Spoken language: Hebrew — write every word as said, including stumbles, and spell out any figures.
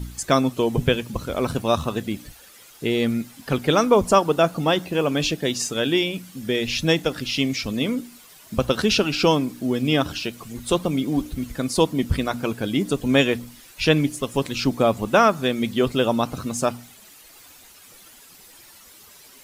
הזכרנו אותו בפרק על החברה החרדית. כלכלן באוצר בדק מה יקרה למשק הישראלי בשני תרחישים שונים. בתרחיש הראשון הוא הניח שקבוצות המיעוט מתכנסות מבחינה כלכלית, זאת אומרת שהן מצטרפות לשוק העבודה ומגיעות לרמת הכנסה